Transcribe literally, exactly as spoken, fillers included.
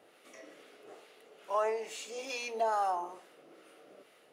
おいしいな。